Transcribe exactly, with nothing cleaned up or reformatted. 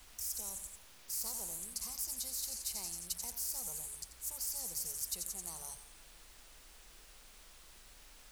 Stop Sutherland. Passengers should change at Sutherland for services to Cronulla.